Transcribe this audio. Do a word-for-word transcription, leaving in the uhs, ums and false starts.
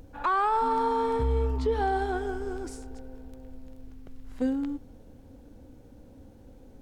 I'm just fool.